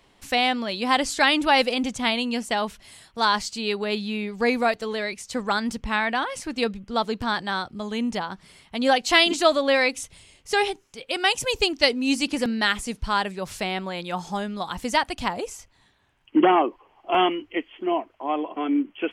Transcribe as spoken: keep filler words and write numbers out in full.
family. You had a strange way of entertaining yourself last year where you rewrote the lyrics to Run to Paradise with your lovely partner, Melinda, and you like changed all the lyrics. So it makes me think that music is a massive part of your family and your home life. Is that the case? No, um, it's not. I, I'm just